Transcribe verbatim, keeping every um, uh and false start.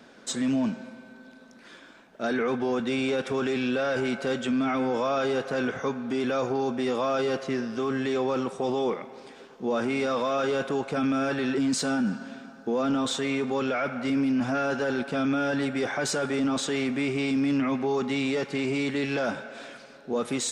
المسلمون. العبودية لله تجمع غاية الحب له بغاية الذل والخضوع، وهي غاية كمال الإنسان، ونصيب العبد من هذا الكمال بحسب نصيبه من عبوديته لله. وفي